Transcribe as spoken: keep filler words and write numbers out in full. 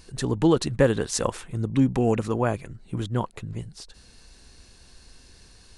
until the bullet embedded itself in the blue board of the wagon, he was not convinced.